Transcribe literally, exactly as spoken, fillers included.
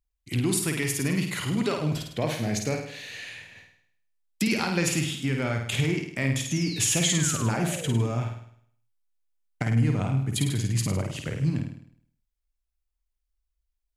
illustre Gäste, nämlich Kruder und Dorfmeister, die anlässlich ihrer K and D Sessions Live Tour bei mir waren, beziehungsweise diesmal war ich bei ihnen.